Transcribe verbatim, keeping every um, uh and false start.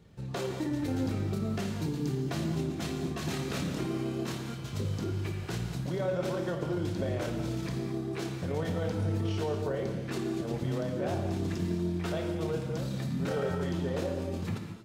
We are the Blicker Blues Band, and we're going to take a short break, and we'll be right back. Thank you for listening. Really appreciate it.